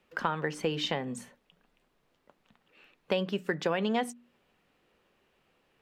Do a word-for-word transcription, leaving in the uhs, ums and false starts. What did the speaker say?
conversations. Thank you for joining us.